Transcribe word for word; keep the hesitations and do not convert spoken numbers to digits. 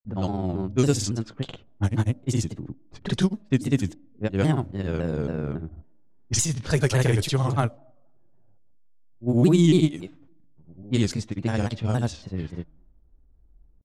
dans deux Assassin's Creed. Ouais, ouais. Et c'était tout. C'était tout. C'était tout. Il n'y avait rien. Euh... C'était très caricatural. Oui. Oui, est-ce que c'était caricatural?